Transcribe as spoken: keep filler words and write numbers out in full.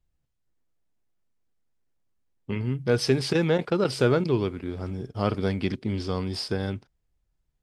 Hı hı. Ya seni sevmeyen kadar seven de olabiliyor. Hani harbiden gelip imzanı isteyen.